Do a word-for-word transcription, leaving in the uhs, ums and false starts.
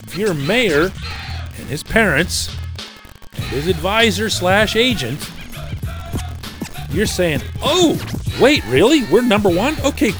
If your mayor and his parents and his advisor slash agent, you're saying, oh, wait, really? We're number one? Okay,